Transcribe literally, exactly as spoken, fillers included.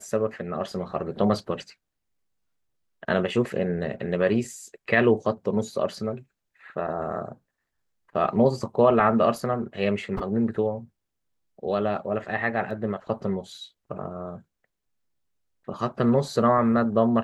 السبب في ان ارسنال خرجت؟ توماس بارتي. انا بشوف ان ان باريس كالوا خط نص ارسنال. ف فنقطة القوة اللي عند ارسنال هي مش في المهاجمين بتوعه، ولا ولا في اي حاجة، على قد ما في خط النص. ف... فخط النص نوعا ما اتدمر